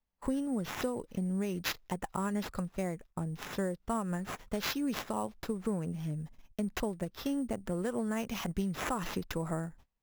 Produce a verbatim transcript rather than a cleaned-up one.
Queen was so enraged at the honours conferred on Sir Thomas that she resolved to ruin him, and told the king that the little knight had been saucy to her.